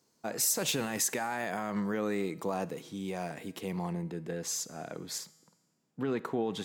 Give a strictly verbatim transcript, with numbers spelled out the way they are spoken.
Uh, such a nice guy. I'm really glad that he uh, he came on and did this. Uh, it was really cool just